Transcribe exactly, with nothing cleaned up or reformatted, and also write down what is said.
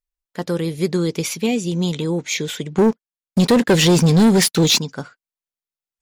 которые ввиду этой связи имели общую судьбу не только в жизни, но и в источниках.